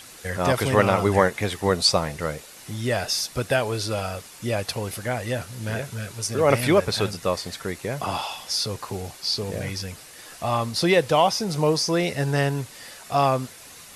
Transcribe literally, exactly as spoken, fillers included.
Because no, we're not, not we there. weren't, because we weren't signed, right? Yes, but that was, uh, yeah, I totally forgot. Yeah, Matt, yeah. Matt was in we were on a few episodes of Dawson's Creek, yeah. Oh, so cool. So yeah. amazing. Um, so, yeah, Dawson's mostly, and then um,